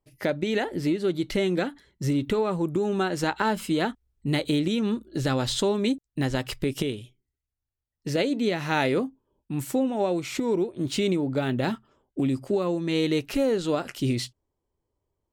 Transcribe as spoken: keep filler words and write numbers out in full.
Kabila zilizojitenga zilitoa huduma za afya na elimu za wasomi na za kipekee. Zaidi ya hayo, mfumo wa ushuru nchini Uganda ulikuwa umeelekezwa kihistoria.